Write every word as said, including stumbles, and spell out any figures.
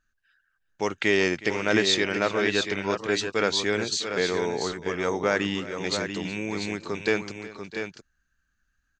porque tengo una lesión en la rodilla, tengo tres operaciones, pero hoy volví a jugar y me siento muy, muy contento.